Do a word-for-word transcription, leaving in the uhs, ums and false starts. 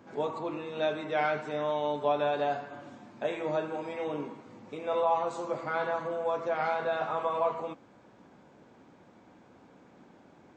وكل بدعة ضلالة. أيها المؤمنون، إن الله سبحانه وتعالى أمركم